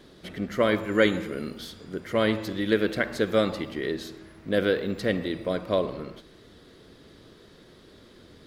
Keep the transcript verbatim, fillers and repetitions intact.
Contrived arrangements that try to deliver tax advantages never intended by Parliament.